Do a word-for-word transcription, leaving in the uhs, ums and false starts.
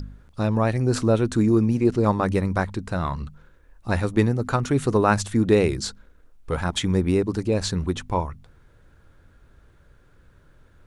I am writing this letter to you immediately on my getting back to town. I have been in the country for the last few days. Perhaps you may be able to guess in which part.